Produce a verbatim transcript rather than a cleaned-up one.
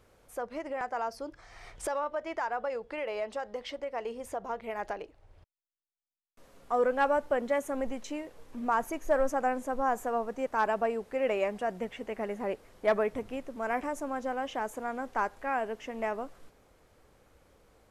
सभेत घेण्यात आला असून सभापती ताराबाई उकिरडे यांच्या अध्यक्षतेखाली ही सभा घेण्यात आली। औरंगाबाद पंचायत समितीची मासिक सर्वसाधारण सभा सभापती ताराबाई उकिरडे यांच्या अध्यक्षतेखाली झाली। या बैठकीत मराठा समाजाला शासनाने तात्काळ आरक्षण द्यावे,